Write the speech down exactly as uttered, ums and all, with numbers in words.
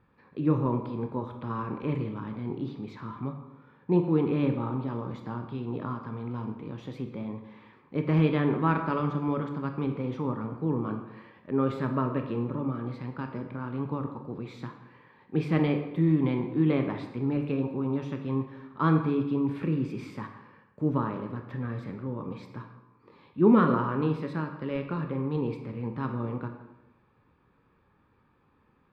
Johonkin kohtaan erilainen ihmishahmo, niin kuin Eeva on jaloistaan kiinni Aatamin lantiossa siten, että heidän vartalonsa muodostavat miltei suoran kulman noissa Balbeckin romaanisen katedraalin korkokuvissa, missä ne tyynen ylevästi, melkein kuin jossakin antiikin friisissä, kuvailevat naisen luomista. Jumalaa niissä saattelee kahden ministerin tavoin.